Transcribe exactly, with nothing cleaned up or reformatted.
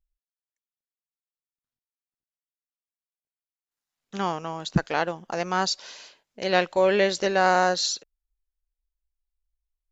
No, no, está claro. Además, el alcohol es de las